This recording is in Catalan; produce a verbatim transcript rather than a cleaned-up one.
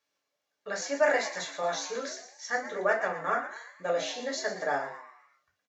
Les seves restes fòssils s'han trobat al nord de la Xina central.